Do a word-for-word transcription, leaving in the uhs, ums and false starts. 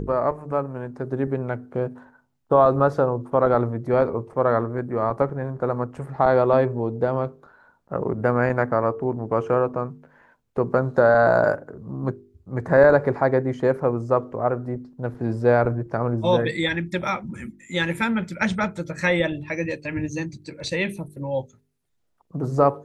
بقى افضل من التدريب انك تقعد مثلا وتتفرج على فيديوهات او تتفرج على فيديو. اعتقد ان انت لما تشوف الحاجة لايف قدامك او قدام عينك على طول مباشرة، تبقى انت مت- متهيالك الحاجة دي، شايفها بالظبط وعارف دي بتتنفذ ازاي، عارف دي بتتعمل اه ب- ازاي. يعني بتبقى، يعني فاهم، ما بتبقاش بقى بتتخيل الحاجه دي هتعمل ازاي، انت بتبقى شايفها في الواقع. بالظبط.